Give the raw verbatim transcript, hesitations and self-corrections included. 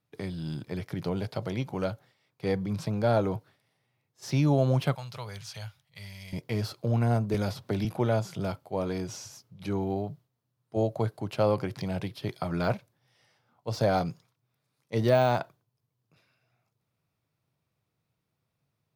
el, el escritor de esta película, que es Vincent Gallo. Sí hubo mucha controversia. Eh, es una de las películas las cuales yo poco he escuchado a Christina Ricci hablar. O sea, ella...